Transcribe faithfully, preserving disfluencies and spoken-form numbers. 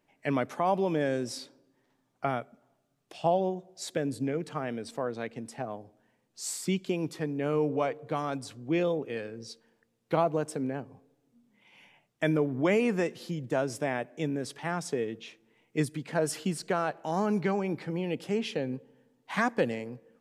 And my problem is, uh, Paul spends no time, as far as I can tell, seeking to know what God's will is. God lets him know. And the way that he does that in this passage is because he's got ongoing communication happening